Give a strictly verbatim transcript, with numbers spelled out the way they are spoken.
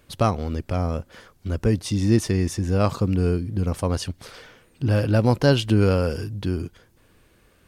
C'est pas, on n'est pas, on n'a pas utilisé ces, ces erreurs comme de, de l'information. La, l'avantage de, de